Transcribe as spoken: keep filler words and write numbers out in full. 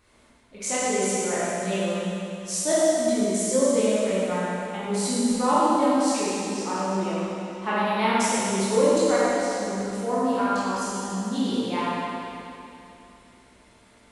accepted a cigarette from the neighbor, slipped into the still day of Grapevine, and was soon throbbing down the street in his automobile, having announced that he was going to breakfast and would perform the autopsy immediately after.